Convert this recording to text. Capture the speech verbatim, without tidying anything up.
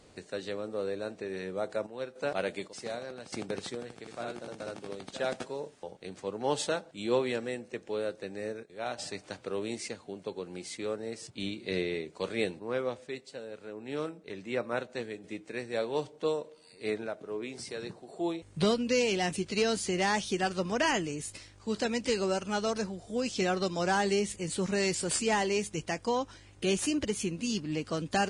Se está llevando adelante desde Vaca Muerta para que se hagan las inversiones que faltan tanto en Chaco o en Formosa y obviamente pueda tener gas estas provincias junto con Misiones y eh, Corrientes. Nueva fecha de reunión el día martes veintitrés de agosto en la provincia de Jujuy, donde el anfitrión será Gerardo Morales. Justamente el gobernador de Jujuy, Gerardo Morales, en sus redes sociales destacó que es imprescindible contar